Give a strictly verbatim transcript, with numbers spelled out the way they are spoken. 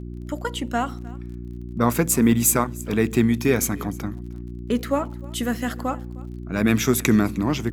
Pourquoi tu pars ? Bah en fait, c'est Mélissa. Elle a été mutée à Saint-Quentin. Et toi, tu vas faire quoi ? La même chose que maintenant, je vais